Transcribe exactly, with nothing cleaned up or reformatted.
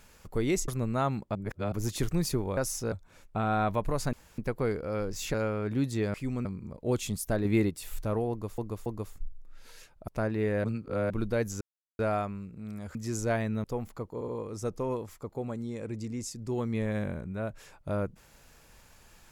Такое есть. Можно нам да, зачеркнуть его. Сейчас а, вопрос такой. А, сейчас люди human очень стали верить в тарологов, фологов, стали наблюдать за, за дизайном, том, в како, за то, в каком они родились доме, да, а,